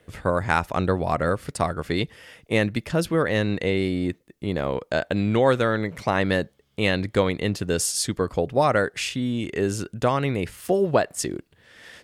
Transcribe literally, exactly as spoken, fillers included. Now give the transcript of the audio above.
her half underwater photography. And because we're in a, you know, a northern climate and going into this super cold water, she is donning a full wetsuit.